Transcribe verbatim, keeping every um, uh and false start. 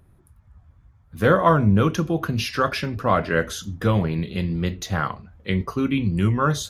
There are notable construction projects going in Midtown, including numerous